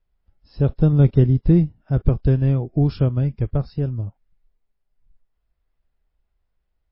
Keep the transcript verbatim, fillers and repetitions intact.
Certaines localités appartenaient aux Hauts-Chemins que partiellement.